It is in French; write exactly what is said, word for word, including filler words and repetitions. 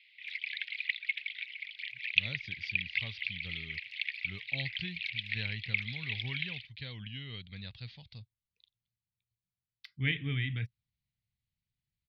Ouais, c'est une phrase qui va le, le hanter véritablement, le relier en tout cas au lieu de manière très forte. Oui, oui, oui. Bah...